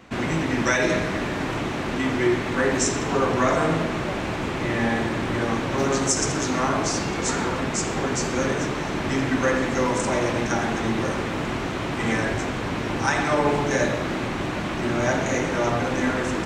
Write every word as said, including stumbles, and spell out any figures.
We need to be ready. We need to be ready to support our brethren and, you know, brothers and sisters in arms, supporting, supporting civilians. We need to be ready to go fight anytime, anywhere. And I know that, you know, I've, you know, I've been in the Army for